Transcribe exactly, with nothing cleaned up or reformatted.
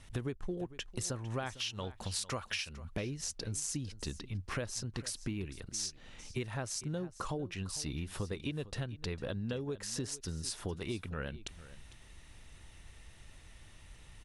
The report is a rational construction based and seated in present experience. It has no cogency for the inattentive and no existence for the ignorant.